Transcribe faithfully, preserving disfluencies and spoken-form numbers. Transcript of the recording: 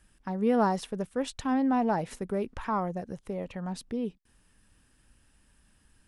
I realized for the first time in my life the great power that the theatre must be.